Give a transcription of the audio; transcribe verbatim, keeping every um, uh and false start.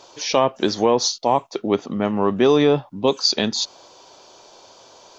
The gift shop is well stocked with memorabilia, books and...